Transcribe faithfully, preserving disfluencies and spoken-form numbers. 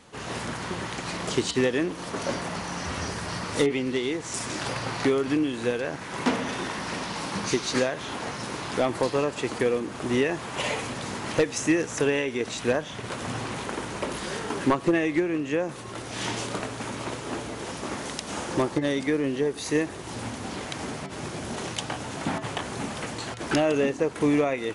Keçilerin evindeyiz. Gördüğünüz üzere keçiler, ben fotoğraf çekiyorum diye hepsi sıraya geçtiler. Makineyi görünce makineyi görünce hepsi neredeyse kuyruğa geçti.